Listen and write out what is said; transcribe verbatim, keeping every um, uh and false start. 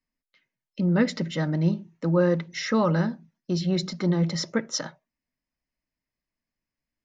In most of Germany, the word "Schorle" is used to denote a spritzer.